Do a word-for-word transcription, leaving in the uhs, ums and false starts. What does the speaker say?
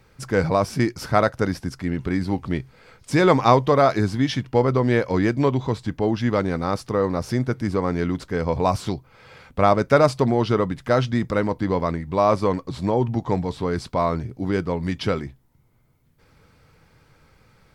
hlasy s charakteristickými prízvukmi. Cieľom autora je zvýšiť povedomie o jednoduchosti používania nástrojov na syntetizovanie ľudského hlasu. Práve teraz to môže robiť každý premotivovaný blázon s notebookom vo svojej spálni, uviedol Micheli.